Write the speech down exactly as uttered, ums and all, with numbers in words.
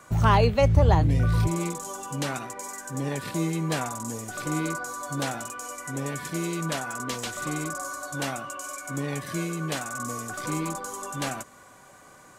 חי ותלן. מכינה, מכינה, מכינה, מכינה, מכינה, מכינה, מכינה.